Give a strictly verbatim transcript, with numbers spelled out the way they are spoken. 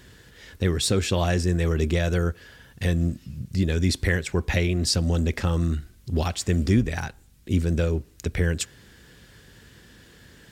They were socializing, they were together, and, you know, these parents were paying someone to come watch them do that, even though the parents